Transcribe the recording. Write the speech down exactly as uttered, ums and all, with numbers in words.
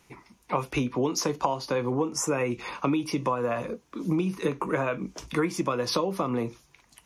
of people, once they've passed over, once they are meted by their meet, uh, um, greeted by their soul family,